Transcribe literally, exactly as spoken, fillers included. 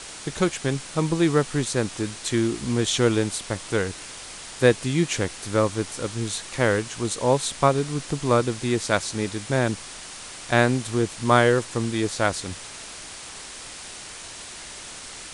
The coachman humbly represented to Monsieur l'Inspecteur that the Utrecht velvet of his carriage was all spotted with the blood of the assassinated man, and with mire from the assassin.